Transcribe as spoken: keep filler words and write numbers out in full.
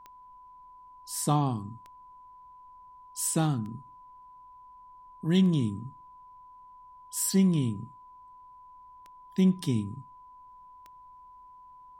song, sung, ringing, singing, thinking.